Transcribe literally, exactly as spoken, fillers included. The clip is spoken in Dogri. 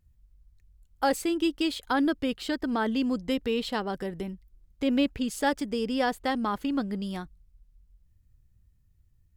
असें गी किश अनअपेक्षत माली मुद्दे पेश आवा करदे न, ते में फीसा च देरी आस्तै माफी मंग्गनी आं।